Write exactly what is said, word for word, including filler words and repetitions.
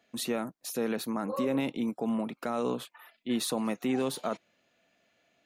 se les mantiene incomunicados y sometidos a